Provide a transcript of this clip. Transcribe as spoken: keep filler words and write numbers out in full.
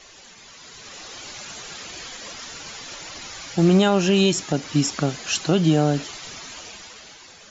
У меня уже есть подписка, что делать?